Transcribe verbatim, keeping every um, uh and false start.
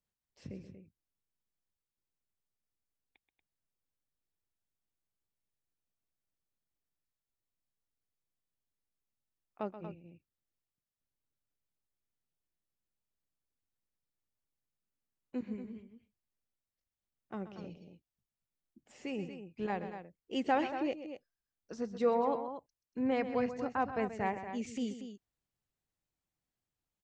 sí, ok. Ujú, ok. Sí, claro. Y sabes que, o sea, yo me he puesto a pensar, y sí,